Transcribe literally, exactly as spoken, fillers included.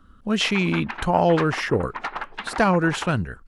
Was she tall or short, stout or slender?